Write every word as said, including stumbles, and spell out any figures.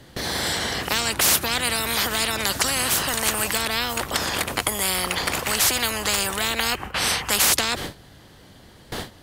Alex spotted them right on the cliff, and then we got out, and then we seen them, they ran up, they stopped,